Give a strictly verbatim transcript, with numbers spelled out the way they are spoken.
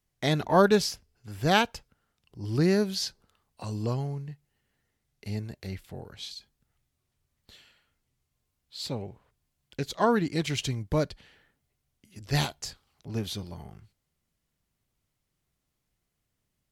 an artist that lives alone in a forest. So it's already interesting, but that lives alone.